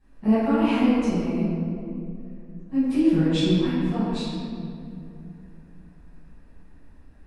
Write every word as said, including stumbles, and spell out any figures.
I have got a headache today. I'm feverish and quite flushed.